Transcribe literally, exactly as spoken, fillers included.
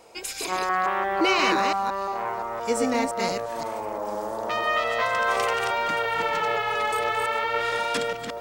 Now, isn't that bad?